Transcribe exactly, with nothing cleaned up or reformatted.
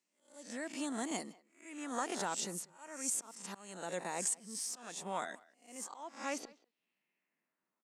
like European linen, premium luggage options, powdery soft Italian leather bags, and so much more. And it's all priced